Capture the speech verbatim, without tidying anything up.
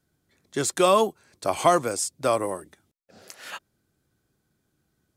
Just go to harvest dot org.